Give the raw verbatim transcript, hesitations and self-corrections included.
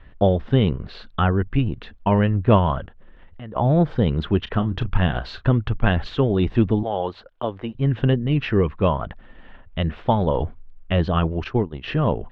All things, I repeat, are in God, and all things which come to pass come to pass solely through the laws of the infinite nature of God, and follow, as I will shortly show,